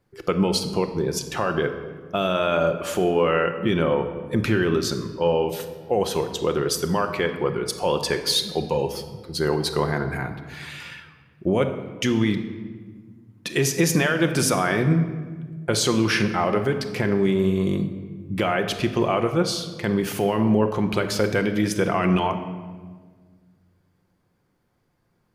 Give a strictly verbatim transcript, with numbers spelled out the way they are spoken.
but most importantly as a target uh, for, you know, imperialism of all sorts, whether it's the market, whether it's politics, or both, because they always go hand in hand. What do we, is, is narrative design a solution out of it? Can we guide people out of this? Can we form more complex identities that are not